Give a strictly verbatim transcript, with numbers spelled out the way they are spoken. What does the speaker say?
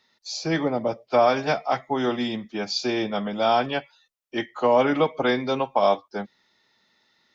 Segue una battaglia a cui Olimpia, Sena, Melania e Corilo prendono parte.